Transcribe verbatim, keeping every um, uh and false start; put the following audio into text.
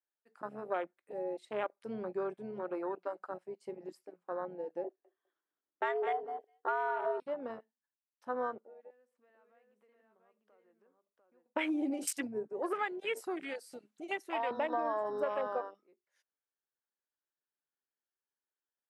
Bir kafe var. Ee, şey yaptın mı? Gördün mü orayı? Oradan kahve içebilirsin falan dedi. Ben de aa öyle mi? Tamam. Öğle arası beraber gidelim mi hatta dedim. Yok ben yeni içtim dedi. O zaman niye söylüyorsun? Niye söylüyorsun? Ben Allah görmüştüm zaten Allah. kahveyi.